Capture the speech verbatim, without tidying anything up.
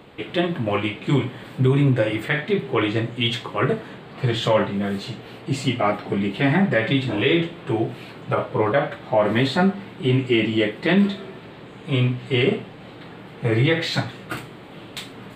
reactant molecule during the effective collision is called threshold energy. इसी बात को लिखे हैं, that is led to the product formation in a reactant in a reaction